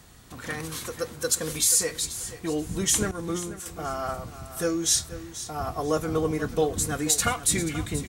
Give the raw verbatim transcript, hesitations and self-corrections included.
Okay, th th that's going to be six. You'll loosen and remove uh, those uh, eleven millimeter bolts. Now these top two you can